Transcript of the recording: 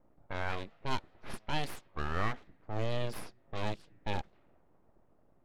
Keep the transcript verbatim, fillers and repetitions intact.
Um, that spacebar, please, like that.